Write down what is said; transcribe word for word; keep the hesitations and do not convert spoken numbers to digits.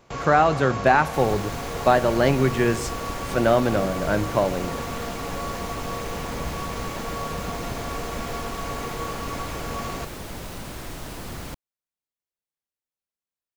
Crowds are baffled by the language's phenomenon, I'm calling it.